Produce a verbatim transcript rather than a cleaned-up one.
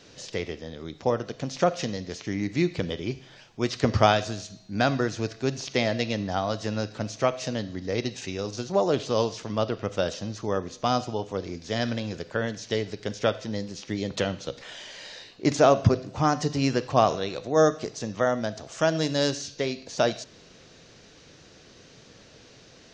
stated in a report of the Construction Industry Review Committee, which comprises members with good standing and knowledge in the construction and related fields, as well as those from other professions who are responsible for the examining of the current state of the construction industry in terms of its output quantity, the quality of work, its environmental friendliness, state sites.